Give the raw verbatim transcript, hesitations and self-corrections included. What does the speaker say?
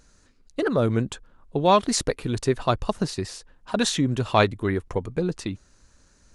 In a moment, a wildly speculative hypothesis had assumed a high degree of probability.